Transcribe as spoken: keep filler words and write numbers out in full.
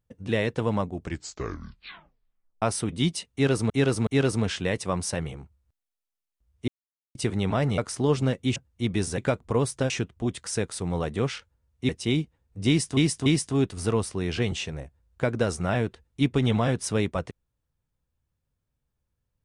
Для этого могу представить, осудить и, разм... и, разм... и размышлять вам самим. И обратите внимание, как сложно и, и без как просто ищут путь к сексу молодежь и детей, действуют, действуют взрослые женщины, когда знают и понимают свои потребности.